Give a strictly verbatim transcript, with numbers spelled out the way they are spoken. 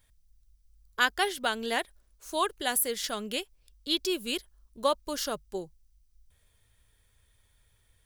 আকাশ বাংলার ফোর প্লাসের সঙ্গে ইটিভির গপ্পসপ্প